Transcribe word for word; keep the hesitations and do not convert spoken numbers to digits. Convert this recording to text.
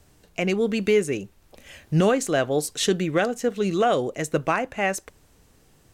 and it will be busy. Noise levels should be relatively low as the bypass